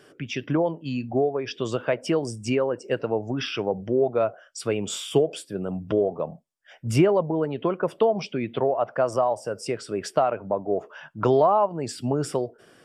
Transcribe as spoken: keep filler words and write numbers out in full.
впечатлен Иеговой, что захотел сделать этого высшего Бога своим собственным Богом. Дело было не только в том, что Итро отказался от всех своих старых богов. Главный смысл